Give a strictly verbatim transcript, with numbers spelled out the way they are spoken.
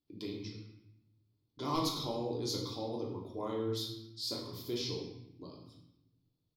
danger. God's call is a call that requires sacrificial love.